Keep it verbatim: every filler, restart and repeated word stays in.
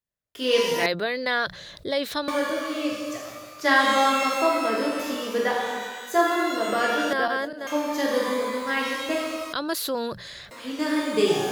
ꯀꯦꯕ ꯗ꯭ꯔꯥꯏꯕꯔꯅ ꯂꯩꯐꯝ ꯑꯗꯨꯒꯤ ꯆꯞ ꯆꯥꯕ ꯃꯐꯝ ꯑꯗꯨ ꯊꯤꯕꯗ ꯆꯃꯝꯅꯕ ꯑꯗꯨꯅ ꯈꯣꯡꯆꯠ ꯑꯗꯨ ꯅꯨꯡꯉꯥꯏꯍꯟꯗꯦ ꯑꯃꯁꯨꯡ ꯍꯩꯅꯍꯟꯗꯦ꯫